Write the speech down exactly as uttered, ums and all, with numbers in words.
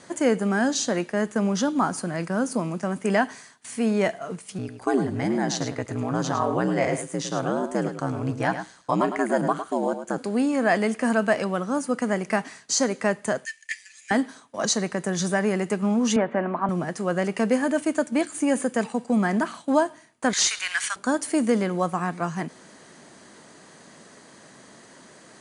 إدماج شركة مجمع سوناغاز والمتمثلة في في كل من شركة المراجعة والاستشارات القانونية ومركز البحث والتطوير للكهرباء والغاز، وكذلك شركة وشركة الجزائرية لتكنولوجيا المعلومات، وذلك بهدف تطبيق سياسة الحكومة نحو ترشيد النفقات في ظل الوضع الراهن.